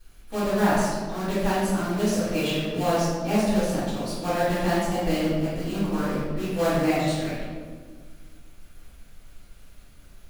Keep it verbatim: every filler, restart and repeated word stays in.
For the rest, our defense on this occasion was, as to essentials, what our defense had been at the inquiry before the magistrate.